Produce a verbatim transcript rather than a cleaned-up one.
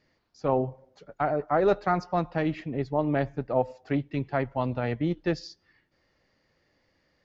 So islet transplantation is one method of treating type one diabetes.